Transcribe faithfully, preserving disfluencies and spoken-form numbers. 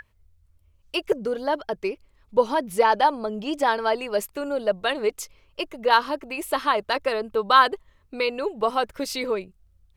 ਇੱਕ ਦੁਰਲੱਭ ਅਤੇ ਬਹੁਤ ਜ਼ਿਆਦਾ ਮੰਗੀ ਜਾਣ ਵਾਲੀ ਵਸਤੂ ਨੂੰ ਲੱਭਣ ਵਿੱਚ ਇੱਕ ਗ੍ਰਾਹਕ ਦੀ ਸਹਾਇਤਾ ਕਰਨ ਤੋਂ ਬਾਅਦ ਮੈਨੂੰ ਬਹੁਤ ਖੁਸ਼ੀ ਹੋਈ।